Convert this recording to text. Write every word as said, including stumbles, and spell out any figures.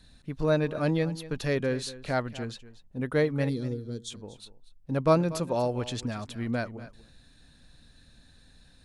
He planted onions, potatoes, cabbages, and a great many other vegetables, an abundance of all which is now to be met with.